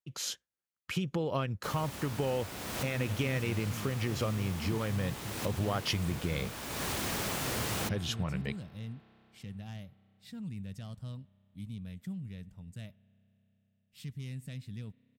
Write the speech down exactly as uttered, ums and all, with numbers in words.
makes people uncomfortable, and again, it infringes on the enjoyment of watching the game. I just want to make. 神的爱，圣灵的交通与你们众人同在。诗篇三十六